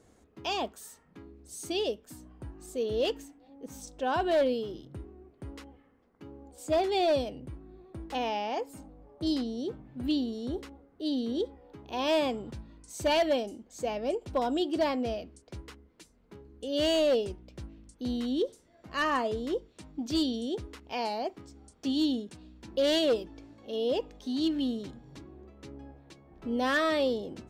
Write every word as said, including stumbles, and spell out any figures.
X. Six. Six. Strawberry. Seven. S. E. V. E. N. Seven. Seven. Pomegranate. Eight. E. I. G. H. T. Eight. Eight. Kiwi. Nine.